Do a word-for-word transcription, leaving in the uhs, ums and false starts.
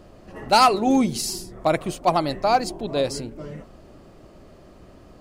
dar luz para que os parlamentares pudessem